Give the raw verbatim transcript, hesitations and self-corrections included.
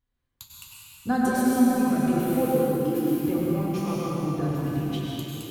na dis young pipo dey follow if dem wan travel go dat village.